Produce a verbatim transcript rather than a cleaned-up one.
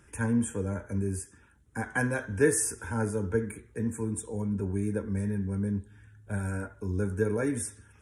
times for that, and there's and that this has a big influence on the way that men and women uh, live their lives.